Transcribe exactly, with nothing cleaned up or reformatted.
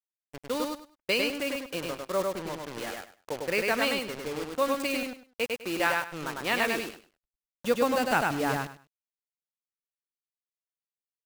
vencen en los próximos días. Concretamente, de Wisconsin expira mañana viernes. Yoconda Tapia,